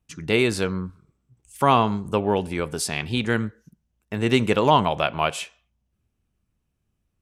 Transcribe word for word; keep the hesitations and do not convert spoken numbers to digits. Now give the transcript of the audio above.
Judaism from the worldview of the Sanhedrin, and they didn't get along all that much.